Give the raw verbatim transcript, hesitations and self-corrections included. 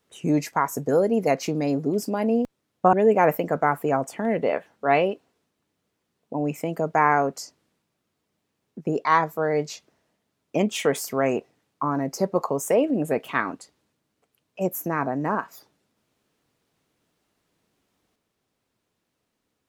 huge possibility that you may lose money, but really got to think about the alternative, right? When we think about the average interest rate on a typical savings account, it's not enough.